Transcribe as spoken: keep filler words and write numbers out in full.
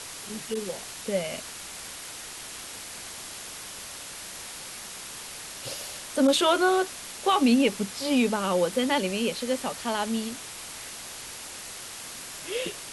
阻止我。对。怎么说呢？挂名也不至于吧，我在那里面也是个小卡拉咪。